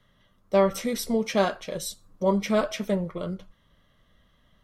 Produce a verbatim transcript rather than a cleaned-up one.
There are two small churches, one Church of England.